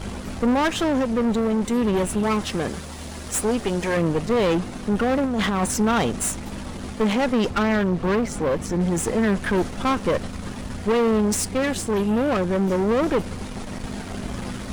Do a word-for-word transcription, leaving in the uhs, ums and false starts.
The marshal had been doing duty as watchman, sleeping during the day and guarding the house nights, the heavy iron bracelets in his inner coat pocket weighing scarcely more than the loaded